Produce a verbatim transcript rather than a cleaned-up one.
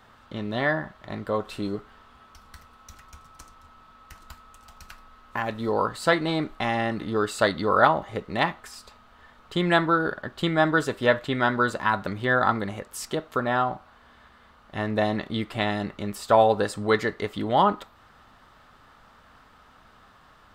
in there and go to add your site name and your site U R L, hit next. Team member or team members, if you have team members, add them here. I'm gonna hit skip for now. And then you can install this widget if you want.